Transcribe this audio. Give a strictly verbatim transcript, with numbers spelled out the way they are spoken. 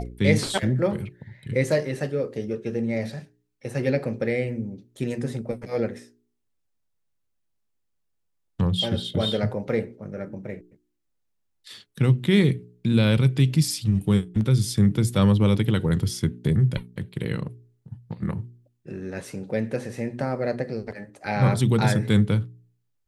P Esa, por ejemplo, Super, ok. esa, esa yo, que yo que tenía esa, esa yo la compré en quinientos cincuenta dólares No, sí, cuando, sí, cuando la sí. compré, cuando la compré. Creo que la R T X cincuenta sesenta estaba más barata que la cuarenta setenta, creo. ¿O no? La cincuenta sesenta barata que la... No, A, cincuenta a- setenta.